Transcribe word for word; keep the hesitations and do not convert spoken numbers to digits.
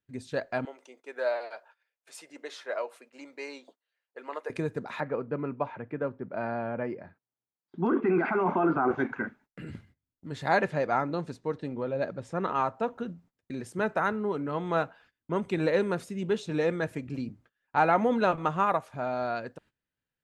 تحجز شقة ممكن كده في سيدي بشر أو في جليم باي، المناطق كده تبقى حاجة قدام البحر كده وتبقى رايقة. سبورتنج حلوة خالص على فكرة. مش عارف هيبقى عندهم في سبورتنج ولا لا، بس انا اعتقد اللي سمعت عنه ان هم ممكن لا اما في سيدي بشر لا اما في جليم. على العموم لما هعرف ه...